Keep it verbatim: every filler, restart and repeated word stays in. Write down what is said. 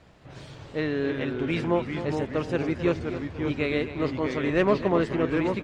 el, el turismo, el sector servicios y que nos consolidemos como destino turístico.